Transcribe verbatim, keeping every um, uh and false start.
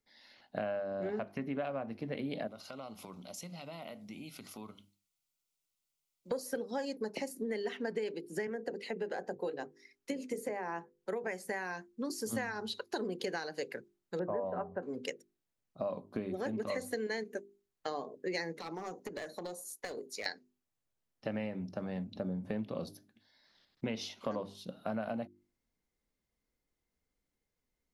أه مم. هبتدي بقى بعد كده ايه ادخلها الفرن، اسيبها بقى قد ايه في الفرن؟ بص لغاية ما تحس إن اللحمة دابت زي ما أنت بتحب بقى تاكلها. تلت ساعة، ربع ساعة، نص ساعة، مش أكتر من كده على فكرة. ما بتزيدش اه. أكتر من كده. اه اوكي لغاية ما فهمت تحس قصدك. إن أنت اه يعني طعمها تبقى خلاص استوت يعني. تمام تمام تمام فهمت قصدك. ماشي اه. خلاص، انا انا